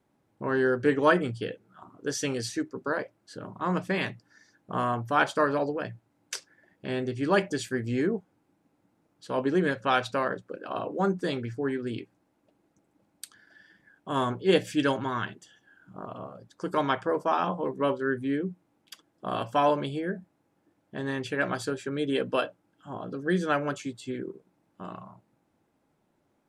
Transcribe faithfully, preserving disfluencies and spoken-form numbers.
or you're a big lighting kid, uh, this thing is super bright. So I'm a fan. Um, five stars all the way. And if you like this review, so I'll be leaving it five stars, but uh, one thing before you leave, um, if you don't mind, uh, click on my profile over above the review, uh, follow me here, and then check out my social media. But uh, the reason I want you to uh,